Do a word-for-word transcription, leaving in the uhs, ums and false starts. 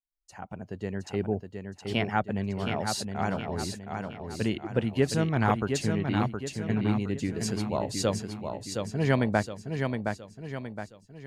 It's happened at the dinner table. The dinner table can't happen anywhere else. I don't believe. I don't believe. But he, but he gives them an opportunity, and we need to do this as well. So, so, and jumping back, and jumping back, and jumping back, and jumping back.